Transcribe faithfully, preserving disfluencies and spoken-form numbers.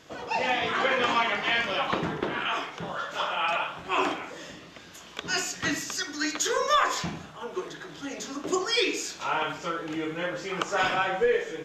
Yeah, you win them like a gambler. This is simply too much. I'm going to complain to the police. I'm certain you have never seen a sight like this.